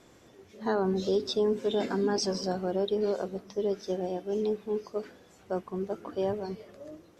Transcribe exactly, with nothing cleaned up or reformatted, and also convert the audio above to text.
haba mu gihe cy'imvura amazi azahora ariho abaturage bayabone nk'uko bagomba kuyabona